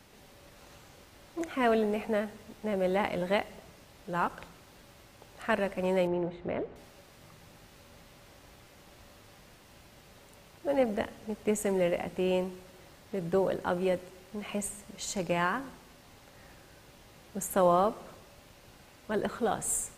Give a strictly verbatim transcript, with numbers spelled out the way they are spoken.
نحاول ان احنا نعمل لها الغاء العقل، نحرك عينينا يمين وشمال ونبدأ نبتسم للرئتين للضوء الأبيض، نحس بالشجاعة والصواب والإخلاص.